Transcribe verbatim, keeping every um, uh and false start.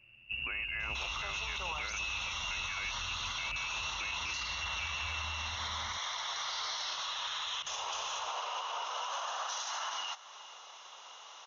Closing doors.